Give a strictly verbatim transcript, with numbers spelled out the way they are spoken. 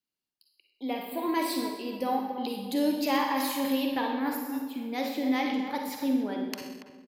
La formation est dans les deux cas assurée par l'Institut national du patrimoine.